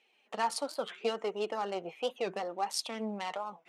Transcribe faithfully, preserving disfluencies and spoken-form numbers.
El retraso surgió debido al edificio del Western Metal.